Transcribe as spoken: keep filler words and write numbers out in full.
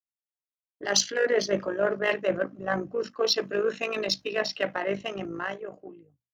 Las flores de color verde blancuzco se producen en espigas que aparecen en mayo-julio.